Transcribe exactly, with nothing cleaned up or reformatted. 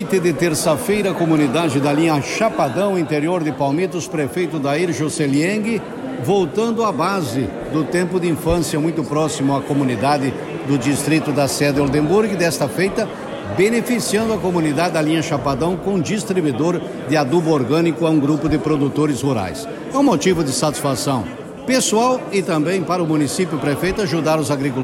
De terça-feira, a comunidade da linha Chapadão, interior de Palmitos, prefeito Dair Jocelieng, voltando à base do tempo de infância, muito próximo à comunidade do distrito da sede Oldenburg, desta feita beneficiando a comunidade da linha Chapadão com distribuidor de adubo orgânico a um grupo de produtores rurais. É um motivo de satisfação pessoal e também para o município, prefeito, ajudar os agricultores.